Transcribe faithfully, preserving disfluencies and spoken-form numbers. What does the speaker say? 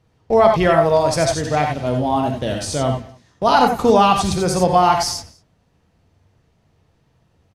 or up here on a little accessory bracket if I want it there. So a lot of cool options for this little box.